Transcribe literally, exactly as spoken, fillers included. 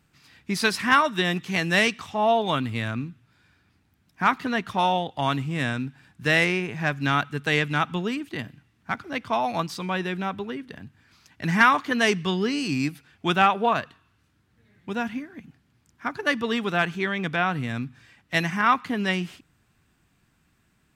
He says, how then can they call on him? How can they call on him they have not that they have not believed in? How can they call on somebody they've not believed in? And how can they believe without what? Without hearing. How can they believe without hearing about him? And how can they